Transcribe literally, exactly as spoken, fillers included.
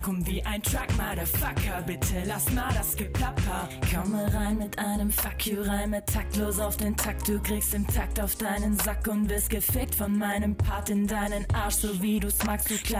Komm wie ein Truck, Motherfucker, bitte lass mal das Geplapper. Komme rein mit einem Fuck you, reime taktlos auf den Takt. Du kriegst im Takt auf deinen Sack und wirst gefickt von meinem Part in deinen Arsch, so wie du's magst, du klein.